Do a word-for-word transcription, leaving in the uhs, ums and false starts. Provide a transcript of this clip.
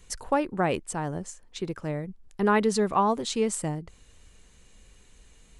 "It's quite right, Silas," she declared, "and I deserve all that she has said."